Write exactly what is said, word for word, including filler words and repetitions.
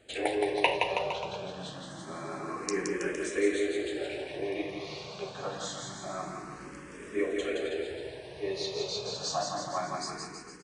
Here in the United States, the international community, because um, the alternative is, is, is a silent violence.